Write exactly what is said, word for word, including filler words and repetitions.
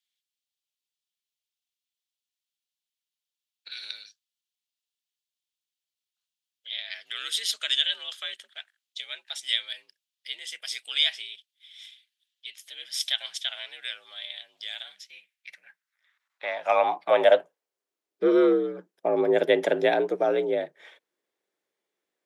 Hmm, ya dulu sih suka dengerin lo-fi itu Kak. Cuman pas zaman ini sih pasti kuliah sih. Gitu, tapi sekarang-sekarang ini udah lumayan jarang sih gitu kan. Kayak kalau mau nyeret hmm, kalau mau nyerjain kerjaan tuh paling ya